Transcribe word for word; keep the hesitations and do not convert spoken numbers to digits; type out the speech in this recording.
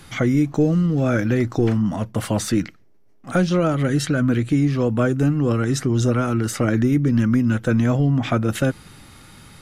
أحييكم وإليكم التفاصيل. أجرى الرئيس الأمريكي جو بايدن ورئيس الوزراء الإسرائيلي بنيامين نتنياهو محادثات